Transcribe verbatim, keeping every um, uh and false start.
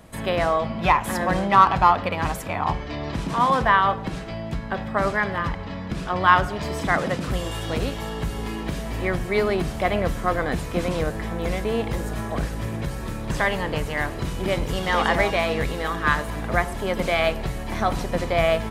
Scale. Yes, um, we're not about getting on a scale. All about a program that allows you to start with a clean slate. You're really getting a program that's giving you a community and support. Starting on day zero, you get an email every day. Your email has a recipe of the day, a health tip of the day,